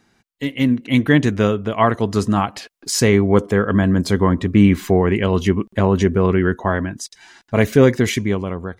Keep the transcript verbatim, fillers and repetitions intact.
And, and granted, the, the article does not say what their amendments are going to be for the eligi- eligibility requirements, but I feel like there should be a letter of rec-